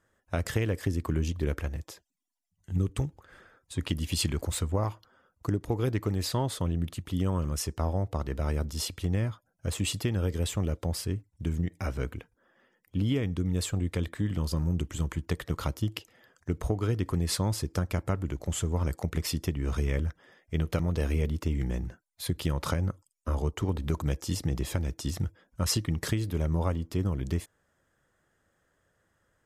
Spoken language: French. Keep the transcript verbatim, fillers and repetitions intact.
a créé la crise écologique de la planète. Notons, ce qui est difficile de concevoir, que le progrès des connaissances, en les multipliant et en les séparant par des barrières disciplinaires, a suscité une régression de la pensée, devenue aveugle. Lié à une domination du calcul dans un monde de plus en plus technocratique, le progrès des connaissances est incapable de concevoir la complexité du réel, et notamment des réalités humaines, ce qui entraîne un retour des dogmatismes et des fanatismes, ainsi qu'une crise de la moralité dans le défi.